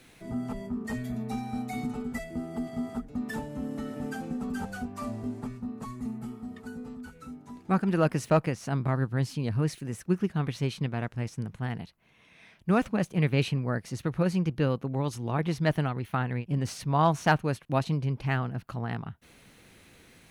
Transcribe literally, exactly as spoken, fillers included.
Welcome to Locus Focus. I'm Barbara Bernstein, your host for this weekly conversation about our place on the planet. Northwest Innovation Works is proposing to build the world's largest methanol refinery in the small southwest Washington town of Kalama.